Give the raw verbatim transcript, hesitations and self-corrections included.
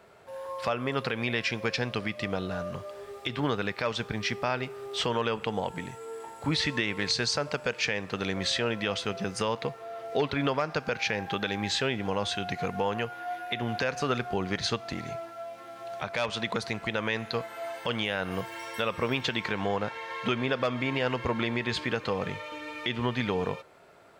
Fa almeno tremilacinquecento vittime all'anno ed una delle cause principali sono le automobili, cui si deve il sessanta per cento delle emissioni di ossido di azoto, oltre il novanta per cento delle emissioni di monossido di carbonio ed un terzo delle polveri sottili. A causa di questo inquinamento, ogni anno, nella provincia di Cremona, duemila bambini hanno problemi respiratori ed uno di loro